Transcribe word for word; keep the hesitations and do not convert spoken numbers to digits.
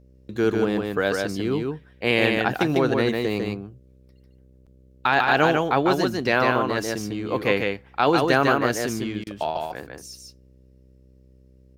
good win for S M U, and I think more than anything, I, I don't I wasn't, I wasn't down, down on S M U. Okay, I was, I was down, down on S M U's offense.